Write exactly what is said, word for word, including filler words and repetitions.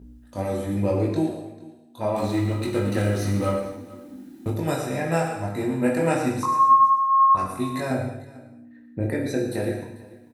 Kalau Zimbabwe itu kalau Zimbabwe kita bicara Zimbabwe itu masih enak, makin mereka masih Afrika, mereka bisa mencari